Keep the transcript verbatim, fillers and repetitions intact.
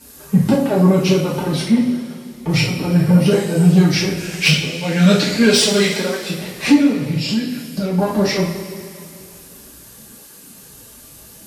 I po powrocie do Polski poszedł do lekarza i dowiedział się, że to marionetyk w swojej interwencji chirurgicznej, to poszedł